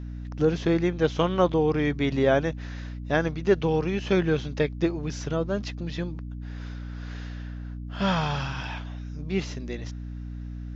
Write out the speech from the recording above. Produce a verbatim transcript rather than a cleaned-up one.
Bunları söyleyeyim de sonra doğruyu bil yani. Yani bir de doğruyu söylüyorsun tek de bu sınavdan çıkmışım. Birsin Deniz.